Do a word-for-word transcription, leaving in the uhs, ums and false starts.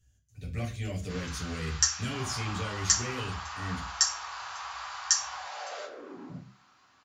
The blocking off the rights away. Now it seems Irish Gael and